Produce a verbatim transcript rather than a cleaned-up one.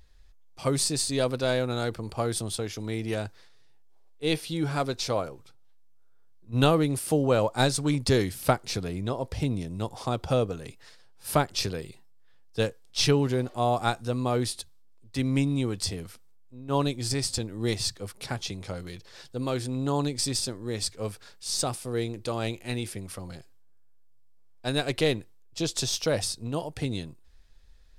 post this the other day on an open post on social media. If you have a child, knowing full well, as we do factually, not opinion, not hyperbole, factually, that children are at the most diminutive, non-existent risk of catching COVID, the most non-existent risk of suffering, dying, anything from it. And that, again, just to stress, not opinion.